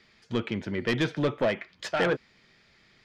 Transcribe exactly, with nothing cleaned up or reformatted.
looking to me. They just looked like tough.